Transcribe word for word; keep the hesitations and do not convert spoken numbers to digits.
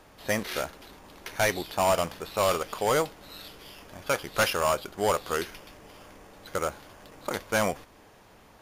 sensor cable tied onto the side of the coil. It's actually pressurised, it's waterproof. It's got a, it's like a thermal